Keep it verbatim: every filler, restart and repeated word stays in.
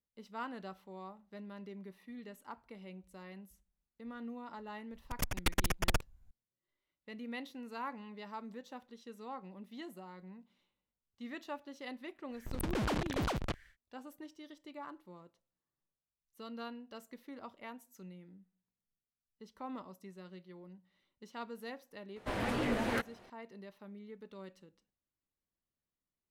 Ich warne davor, wenn man dem Gefühl des Abgehängtseins immer nur allein mit Fakten begegnet. Wenn die Menschen sagen, wir haben wirtschaftliche Sorgen und wir sagen, die wirtschaftliche Entwicklung ist so gut wie nie, das ist nicht die richtige Antwort, sondern das Gefühl auch ernst zu nehmen. Ich komme aus dieser Region. Ich habe selbst erlebt, was Arbeitslosigkeit in der Familie bedeutet.